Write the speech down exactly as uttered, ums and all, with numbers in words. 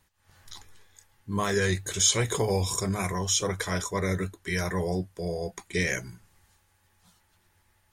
Mae eu crysau coch yn aros ar y cae chwarae rygbi ar ôl bob gêm.